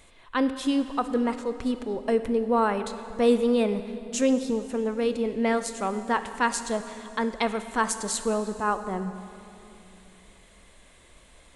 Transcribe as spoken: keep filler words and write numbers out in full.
And cube of the metal people opening wide, bathing in, drinking from the radiant maelstrom that faster and ever faster swirled about them.